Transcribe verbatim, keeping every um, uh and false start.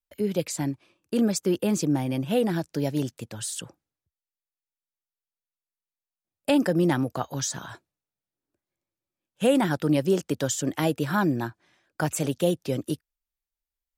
kaksituhattayhdeksän ilmestyi ensimmäinen Heinähattu ja vilttitossu. Enkö minä muka osaa? Heinähatun ja vilttitossun äiti Hanna katseli keittiön ikkunasta.